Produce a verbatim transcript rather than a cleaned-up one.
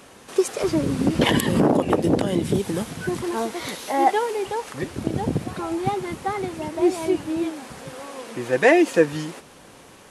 Qu'est-ce que tu as dit? Combien de temps elles vivent, non? euh, les dents, les dents, oui. Les dents. Combien de temps les abeilles elles vivent? Les abeilles, ça vit